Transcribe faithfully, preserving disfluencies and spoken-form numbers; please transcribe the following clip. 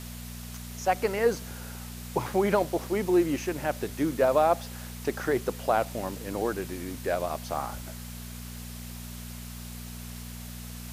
Second is, we don't. We believe you shouldn't have to do DevOps to create the platform in order to do DevOps on.